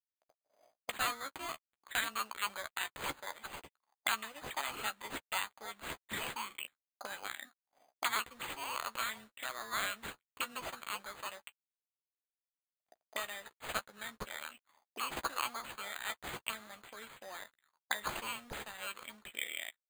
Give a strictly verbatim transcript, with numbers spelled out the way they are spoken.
If I look at finding anger at first, I notice that I have this backwards C going on. And I can see again parallel lines give me some angles that are, that are supplementary. These two angles here, X and one forty-four, are same side and period.